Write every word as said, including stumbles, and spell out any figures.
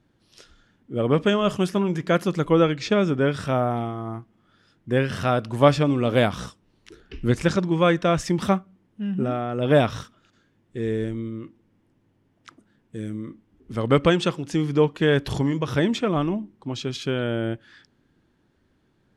והרבה פעמים אנחנו יש לנו אינדיקציות לקוד הרגישה, זה דרך, ה... דרך התגובה שלנו לריח. ואצלך התגובה הייתה שמחה mm-hmm. ל... לריח. והרבה פעמים שאנחנו רוצים לבדוק תחומים בחיים שלנו, כמו שיש